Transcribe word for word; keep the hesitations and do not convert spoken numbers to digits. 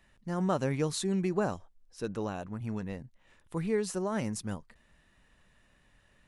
"Now, mother, you'll soon be well," said the lad when he went in, "for here's the lion's milk."